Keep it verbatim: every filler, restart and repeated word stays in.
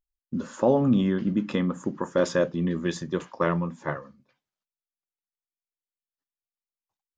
The following year he became a full professor at the University of Clermont-Ferrand.